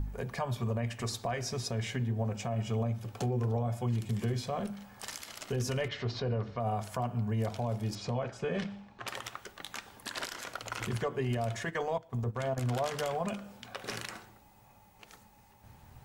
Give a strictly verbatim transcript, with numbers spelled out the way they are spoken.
It comes with an extra spacer, so should you want to change the length of pull of the rifle, you can do so. There's an extra set of uh, front and rear high-vis sights there. You've got the uh, trigger lock with the Browning logo on it.